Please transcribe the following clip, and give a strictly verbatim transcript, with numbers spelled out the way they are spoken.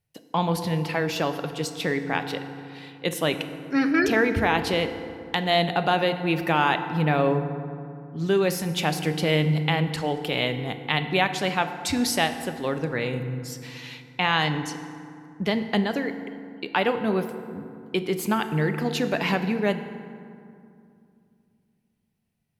almost an entire shelf of just Terry Pratchett. It's like mm-hmm. Terry Pratchett, and then above it we've got, you know, Lewis and Chesterton and Tolkien, and we actually have two sets of Lord of the Rings. And then another, I don't know if it, it's not nerd culture, but have you read